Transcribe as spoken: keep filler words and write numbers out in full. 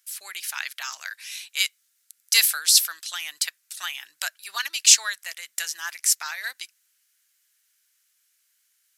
forty-five dollars. It differs from plan to plan, but you want to make sure that it does not expire because